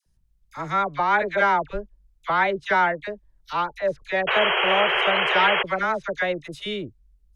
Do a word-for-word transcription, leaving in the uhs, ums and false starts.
अहाँ bar graph, pie chart आ scatter plot सन चार्ट बना सकैत छी।